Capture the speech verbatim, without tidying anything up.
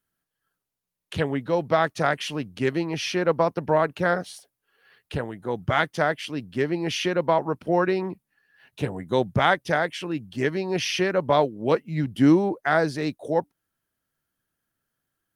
Can we go back to actually giving a shit about the broadcast? Can we go back to actually giving a shit about reporting? Can we go back to actually giving a shit about what you do as a corp?